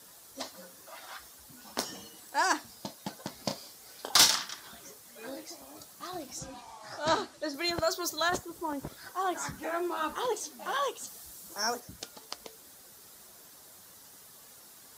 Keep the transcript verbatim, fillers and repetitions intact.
Ah! Alex, Alex. Oh, this video's not supposed to last this long. Alex, get him up. Alex, Alex, Alex.